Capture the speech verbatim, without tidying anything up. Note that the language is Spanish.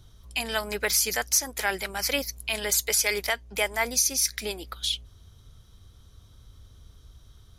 en la Universidad Central de Madrid, en la especialidad de Análisis Clínicos.